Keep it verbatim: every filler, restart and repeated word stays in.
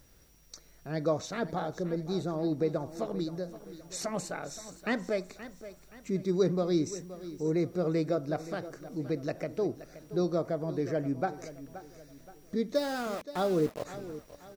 Un gars sympa, comme elles disent en haut, bédant, formide, sans sas, impec. Tu tu vois, Maurice, ou les peurs les gars de la fac, ou bé de la cato, deux gars qui avons déjà lu bac. Putain, ah oui,